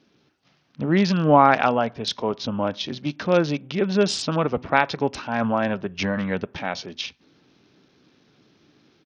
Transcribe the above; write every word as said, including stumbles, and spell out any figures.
The reason why I like this quote so much is because it gives us somewhat of a practical timeline of the journey or the passage.